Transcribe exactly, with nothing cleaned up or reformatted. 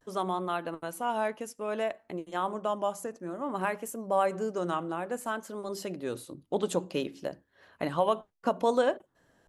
Bu zamanlarda mesela herkes böyle hani yağmurdan bahsetmiyorum ama herkesin baydığı dönemlerde sen tırmanışa gidiyorsun. O da çok keyifli. Hani hava kapalı